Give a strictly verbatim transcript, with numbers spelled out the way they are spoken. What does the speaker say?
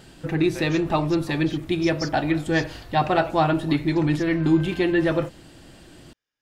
Thirty seven thousand seven fifty की यहाँ पर टारगेट्स जो है यहाँ पर आपको आराम से देखने को मिल सकते हैं। डोजी के अंदर यहाँ पर